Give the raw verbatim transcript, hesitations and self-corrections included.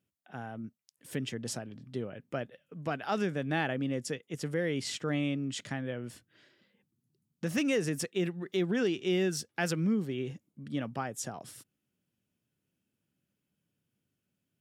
um, Fincher decided to do it. But but other than that, I mean, it's a it's a very strange kind of. The thing is, it's it it really is as a movie, you know, by itself.